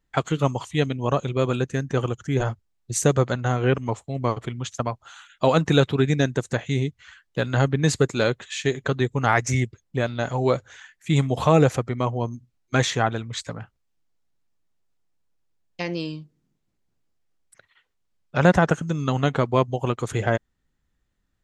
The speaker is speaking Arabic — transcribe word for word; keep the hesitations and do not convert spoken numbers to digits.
حقيقة مخفية من وراء الباب التي أنت أغلقتيها بسبب أنها غير مفهومة في المجتمع، أو أنت لا تريدين أن تفتحيه لأنها بالنسبة لك شيء قد يكون عجيب، لأن هو فيه مخالفة بما هو ماشي على المجتمع. يعني ألا تعتقد أن هناك أبواب مغلقة في حياتك